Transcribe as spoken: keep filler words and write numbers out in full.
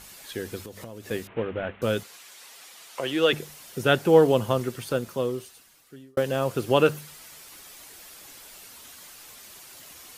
here because they'll probably take a quarterback. But are you like, is that door one hundred percent closed for you right now? Because what if